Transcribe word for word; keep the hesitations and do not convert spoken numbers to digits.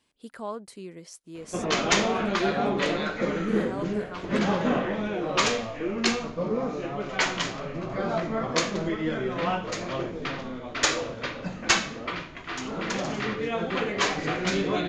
He called to Eurystheus, who held the helm